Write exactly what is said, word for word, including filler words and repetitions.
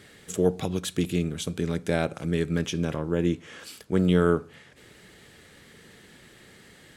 for public speaking or something like that. I may have mentioned that already. When you're